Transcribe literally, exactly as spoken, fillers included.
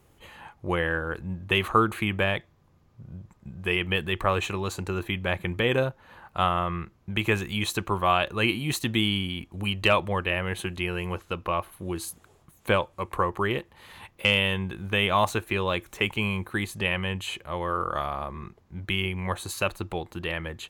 where they've heard feedback. They admit they probably should have listened to the feedback in beta, um, because it used to provide, like, it used to be we dealt more damage, so dealing with the buff was felt appropriate. And they also feel like taking increased damage or um, being more susceptible to damage